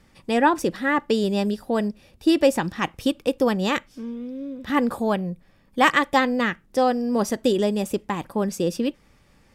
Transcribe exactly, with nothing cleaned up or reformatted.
ในรอบสิบห้าปีเนี่ยมีคนที่ไปสัมผัสพิษไอ้ตัวเนี้ยพันคนและอาการหนักจนหมดสติเลยเนี่ยสิบแปดคนเสียชีวิต